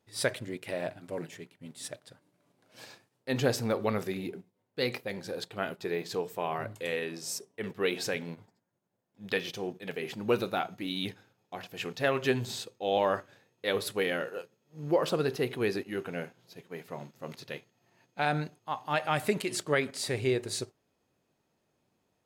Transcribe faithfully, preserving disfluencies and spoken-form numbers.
secondary care and voluntary community sector. Interesting that one of the big things that has come out of today so far mm. is embracing digital innovation, whether that be artificial intelligence or elsewhere. What are some of the takeaways that you're going to take away from, from today? Um, I, I think it's great to hear the support